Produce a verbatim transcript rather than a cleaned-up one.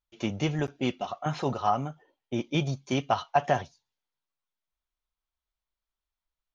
été développé par Infogrames et édité par Atari.